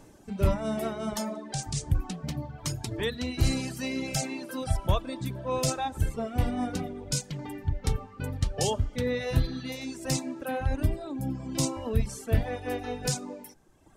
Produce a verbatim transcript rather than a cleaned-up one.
Felizes os pobres de coração, porque eles entrarão nos céus.